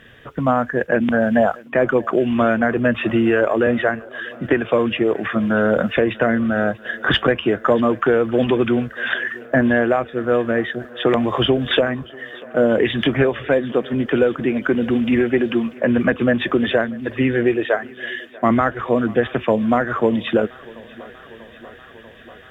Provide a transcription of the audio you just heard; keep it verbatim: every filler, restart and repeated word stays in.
te maken. En uh, nou ja, kijk ook om uh, naar de mensen die uh, alleen zijn. Een telefoontje of een, uh, een FaceTime uh, gesprekje kan ook uh, wonderen doen. En uh, laten we wel wezen, zolang we gezond zijn, uh, is het natuurlijk heel vervelend dat we niet de leuke dingen kunnen doen die we willen doen. En de, met de mensen kunnen zijn met wie we willen zijn. Maar maak er gewoon het beste van. Maak er gewoon iets leuks.